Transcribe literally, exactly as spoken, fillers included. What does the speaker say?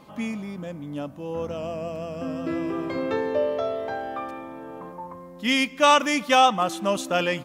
πύλη με μια πόρα. Κι η καρδιά μας νοσταλεγεί